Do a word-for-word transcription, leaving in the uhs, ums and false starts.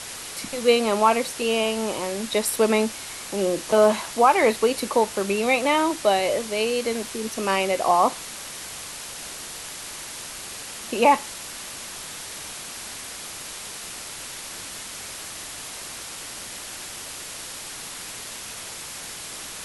tubing and water skiing and just swimming. And the water is way too cold for me right now, but they didn't seem to mind at all. Yeah.